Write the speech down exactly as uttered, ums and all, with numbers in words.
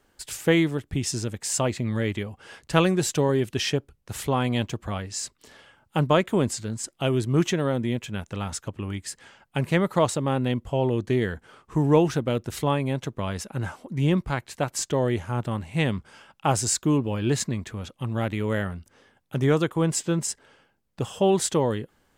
favourite pieces of exciting radio, telling the story of the ship, the Flying Enterprise. And by coincidence, I was mooching around the internet the last couple of weeks and came across a man named Paul O'Dear who wrote about the Flying Enterprise and the impact that story had on him as a schoolboy listening to it on Radio Éireann. And the other coincidence, the whole story